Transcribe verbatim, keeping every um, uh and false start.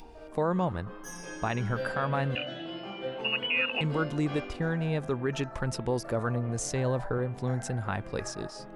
For a moment, biting her carmine inwardly the tyranny of the rigid principles governing the sale of her influence in high places.